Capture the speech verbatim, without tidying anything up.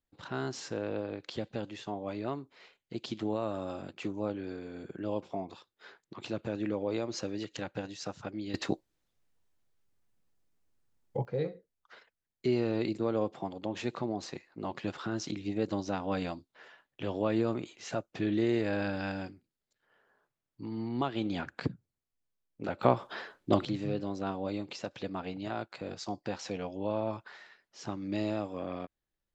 prince euh, qui a perdu son royaume et qui doit, euh, tu vois, le, le reprendre. Donc il a perdu le royaume, ça veut dire qu'il a perdu sa famille et tout. Ok. Et euh, il doit le reprendre. Donc je vais commencer. Donc le prince, il vivait dans un royaume. Le royaume, il s'appelait euh, Marignac. D'accord? Donc il vivait Mhm. dans un royaume qui s'appelait Marignac. Euh, Son père, c'est le roi. Sa mère, euh,